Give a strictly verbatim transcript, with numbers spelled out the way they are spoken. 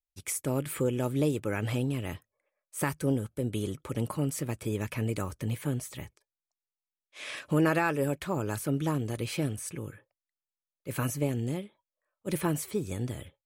stad full av Labour-anhängare satte hon upp en bild på den konservativa kandidaten i fönstret. Hon hade aldrig hört talas om blandade känslor. Det fanns vänner och det fanns fiender.